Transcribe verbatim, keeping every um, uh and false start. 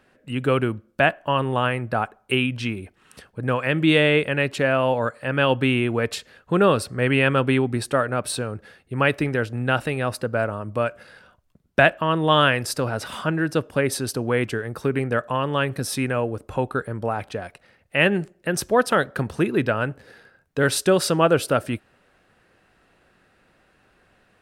You go to bet online dot a g. With no N B A, N H L, or M L B, which, who knows, maybe M L B will be starting up soon. You might think there's nothing else to bet on, but BetOnline still has hundreds of places to wager, including their online casino with poker and blackjack. And and sports aren't completely done. There's still some other stuff you